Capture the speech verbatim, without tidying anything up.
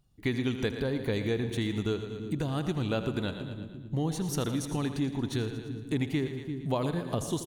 പാക്കേജുകൾ തെറ്റായി കൈകാര്യം ചെയ്യുന്നത് ഇതാദ്യമല്ലാത്തതിനാൽ മോശം സർവീസ് ക്വാളിറ്റിയെക്കുറിച്ച് എനിക്ക് വളരെ അസ്വസ്ഥ